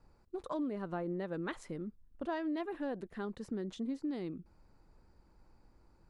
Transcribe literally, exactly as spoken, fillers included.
Not only have I never met him, but I have never heard the Countess mention his name.